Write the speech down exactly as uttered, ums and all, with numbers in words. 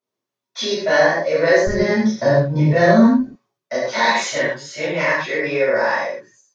Tifa, a resident of Nibelheim, attacks him soon after he arrives.